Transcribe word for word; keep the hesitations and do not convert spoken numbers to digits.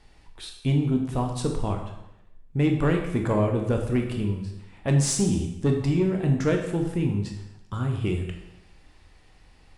in good thoughts apart, may break the guard of the three kings, and see the dear and dreadful things I hid.